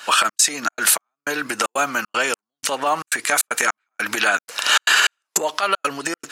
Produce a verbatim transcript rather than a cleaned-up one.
وخمسين ألف عامل بدوام غير منتظم في كافة أنحاء البلاد. وقال المدير